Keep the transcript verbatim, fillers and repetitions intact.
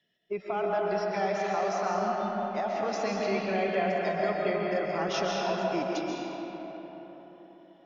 He further describes how some Afrocentric writers adopted their version of it.